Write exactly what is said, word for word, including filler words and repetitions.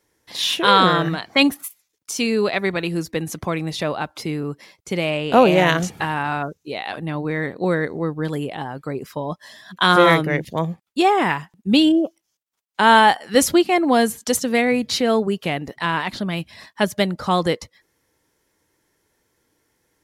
Sure. Um, thanks to everybody who's been supporting the show up to today. Oh, and, yeah. Uh, yeah, no, we're, we're, we're really uh, grateful. Um, Very grateful. Yeah. Me, uh, this weekend was just a very chill weekend. Uh, actually, my husband called it